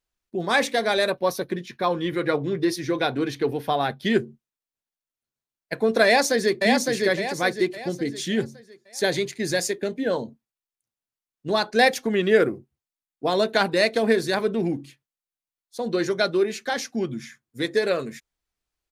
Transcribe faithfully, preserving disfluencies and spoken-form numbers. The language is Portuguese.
Por mais que a galera possa criticar o nível de alguns desses jogadores que eu vou falar aqui, é contra essas equipes essas, que a gente essas, vai ter que competir essas, essas, se a gente quiser ser campeão. No Atlético Mineiro, o Allan Kardec é o reserva do Hulk. São dois jogadores cascudos, veteranos.